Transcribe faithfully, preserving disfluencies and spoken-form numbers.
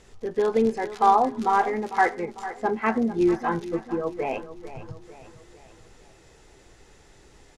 The buildings are tall, modern apartments, some having views on Tokyo Bay.